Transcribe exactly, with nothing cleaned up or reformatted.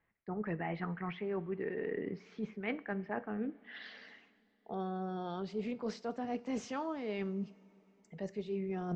Donc, heu, bah, j'ai enclenché au bout de six semaines comme ça quand même. On j'ai vu une consultante en lactation et mmh, parce que j'ai eu un